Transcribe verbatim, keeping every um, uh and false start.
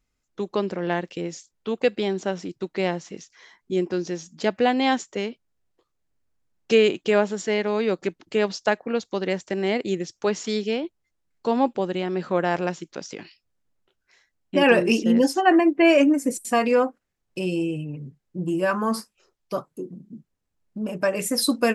tú controlar, que es tú qué piensas y tú qué haces. Y entonces ya planeaste qué, qué vas a hacer hoy o qué, qué obstáculos podrías tener y después sigue cómo podría mejorar la situación. Claro, y, y no Entonces, solamente es necesario, eh, digamos, to- me parece súper